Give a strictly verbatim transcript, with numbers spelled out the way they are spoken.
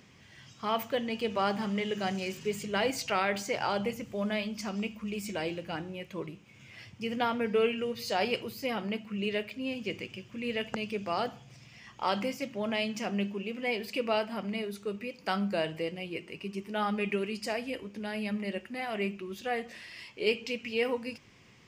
Half करने के बाद हमने लगानी है इस पर सिलाई। स्टार्ट से आधे से पौना इंच हमने खुली सिलाई लगानी है थोड़ी, जितना हमें डोरी लूप्स चाहिए उससे हमने खुली रखनी है। ये देखिए खुली रखने के बाद आधे से पौना इंच हमने खुली बनाई, उसके बाद हमने उसको फिर तंग कर देना है। ये देखिए जितना हमें डोरी चाहिए उतना ही हमने रखना है। और एक दूसरा एक टिप ये होगी